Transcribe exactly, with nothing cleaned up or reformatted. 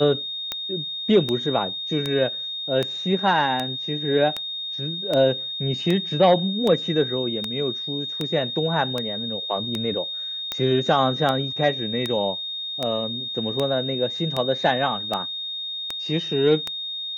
并不是吧，就是呃，西汉其实直呃，你其实直到末期的时候也没有出出现东汉末年那种皇帝那种，其实像像一开始那种呃怎么说呢，那个新朝的禅让是吧？其实